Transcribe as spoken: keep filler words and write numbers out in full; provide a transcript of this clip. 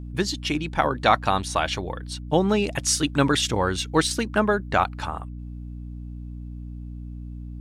Visit j d power dot com slash awards. Only at Sleep Number stores or sleep number dot com.